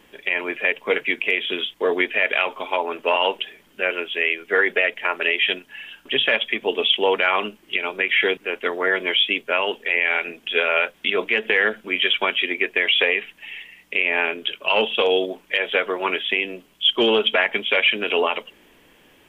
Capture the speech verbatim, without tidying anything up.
and we've had quite a few cases where we've had alcohol involved. That is a very bad combination. Just ask people to slow down, you know, make sure that they're wearing their seatbelt, and uh, you'll get there. We just want you to get there safe. And also, as everyone has seen, school is back in session at a lot of